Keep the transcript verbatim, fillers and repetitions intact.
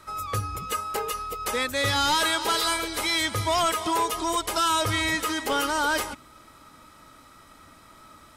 तेने यार मलंगी फोटू को तावीज बना